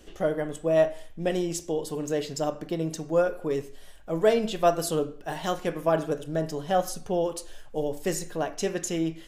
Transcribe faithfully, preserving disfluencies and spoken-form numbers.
programs where many sports organizations are beginning to work with a range of other sort of healthcare providers, whether it's mental health support or physical activity,